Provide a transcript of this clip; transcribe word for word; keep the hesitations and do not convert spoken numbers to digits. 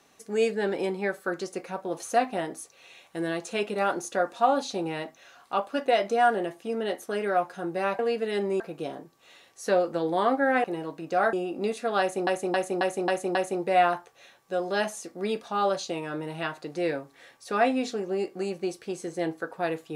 leave them in here for just a couple of seconds, and then I take it out and start polishing it. I'll put that down, and a few minutes later I'll come back and leave it in the again. So the longer I can, it'll be dark. The neutralizing, icing, icing, icing, icing, icing bath, the less repolishing I'm going to have to do. So I usually leave these pieces in for quite a few